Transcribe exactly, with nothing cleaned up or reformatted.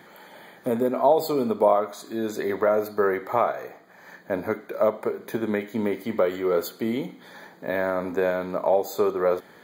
And then also in the box is a Raspberry Pi, and hooked up to the Makey Makey by U S B, and then also the Raspberry